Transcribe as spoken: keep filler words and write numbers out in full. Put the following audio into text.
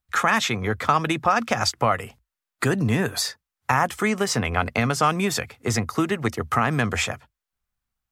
crashing your comedy podcast party. Good news. Ad-free listening on Amazon Music is included with your Prime membership.